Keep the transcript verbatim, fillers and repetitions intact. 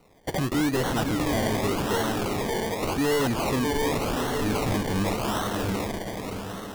I can do this and I can hold it, but pure and simple, you tend to not.